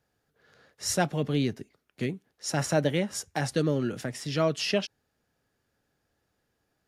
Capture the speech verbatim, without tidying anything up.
sa propriété. Okay? Ça s'adresse à ce monde-là. Fait que si genre tu cherches